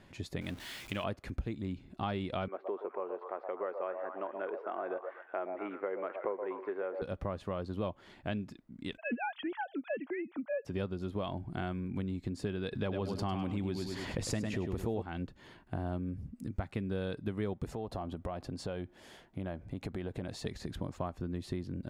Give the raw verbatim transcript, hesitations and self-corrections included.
Interesting. And, you know, I'd completely, I, I must also apologise to Pascal Gross. I had not noticed that either. Um, he very much probably deserves a price rise as well. And, you know, to the others as well, um, when you consider that there, there was, was a time, time when he was, was essential, essential beforehand, um, back in the, the real before times of Brighton. So, you know, he could be looking at six, six point five for the new season.